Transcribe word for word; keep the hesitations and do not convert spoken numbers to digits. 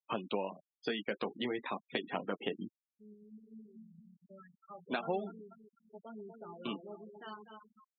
很多这一个都因为它非常的便宜。嗯，然后我帮你找了，我知道